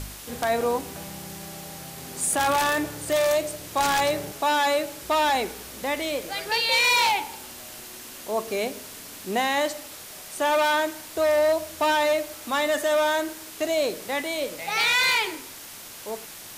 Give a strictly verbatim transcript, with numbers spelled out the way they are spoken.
five row. seven, six, five, five, five. That is twenty-eight. Okay. Next, seven, two, five, minus seven, three. That is ten. Okay.